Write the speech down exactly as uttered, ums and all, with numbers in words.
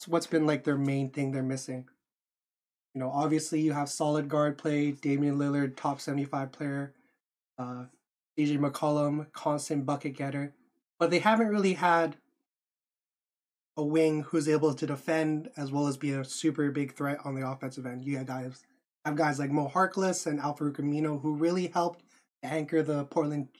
what's been like their main thing they're missing? You know, obviously you have solid guard play, Damian Lillard, top seventy-five player, uh, C J McCollum, constant bucket getter, but they haven't really had a wing who's able to defend as well as be a super big threat on the offensive end. You have guys, have guys like Mo Harkless and Al-Farouq Amino who really helped anchor the Portland